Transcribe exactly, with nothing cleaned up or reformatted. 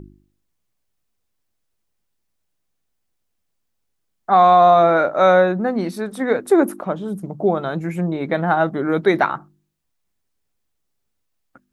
呃呃，那你是这个这个考试是怎么过呢？就是你跟他比如说对答。